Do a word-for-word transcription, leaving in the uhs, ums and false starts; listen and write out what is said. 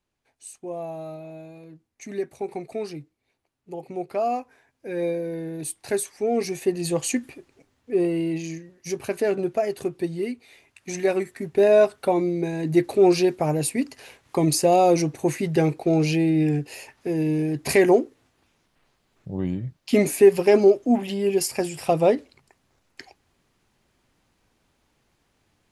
soit tu les prends comme congé. Donc mon cas, euh, très souvent je fais des heures sup et je, je préfère ne pas être payé. Je les récupère comme euh, des congés par la suite. Comme ça, je profite d'un congé euh, euh, très long Oui. qui me fait vraiment oublier le stress du travail.